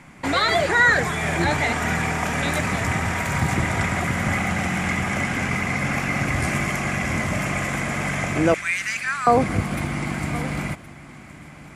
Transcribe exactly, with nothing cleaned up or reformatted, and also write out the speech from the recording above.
My purse! Okay. No. Away they go.